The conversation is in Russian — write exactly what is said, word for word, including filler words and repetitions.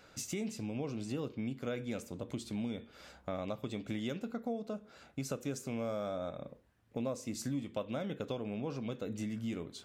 С Тенти мы можем сделать микроагентство. Допустим, мы находим клиента какого-то, и, соответственно, у нас есть люди под нами, которым мы можем это делегировать.